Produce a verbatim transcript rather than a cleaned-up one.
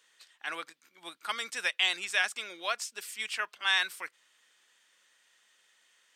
And we're, we're coming to the end. He's asking, what's the future plan for